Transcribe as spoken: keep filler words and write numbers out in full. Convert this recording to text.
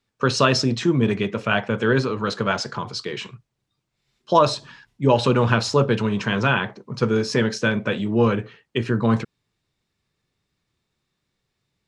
precisely to mitigate the fact that there is a risk of asset confiscation. Plus, you also don't have slippage when you transact to the same extent that you would if you're going through